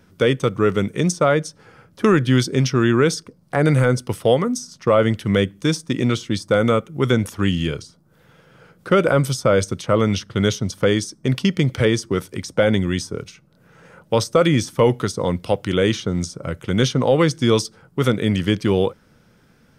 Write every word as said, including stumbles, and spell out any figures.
data-driven insights to reduce injury risk and enhance performance, striving to make this the industry standard within three years. Kurt emphasized the challenge clinicians face in keeping pace with expanding research. While studies focus on populations, a clinician always deals with an individual.